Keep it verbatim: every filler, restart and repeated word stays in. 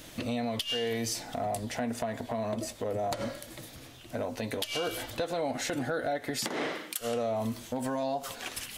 ammo trays. I'm um, trying to find components, but um, I don't think it'll hurt. Definitely won't, shouldn't hurt accuracy, but um, overall,